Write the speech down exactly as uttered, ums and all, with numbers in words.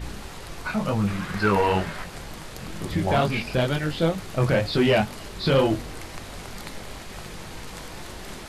I don't know when Zillow was two thousand seven launched. Or so. Okay, so yeah, so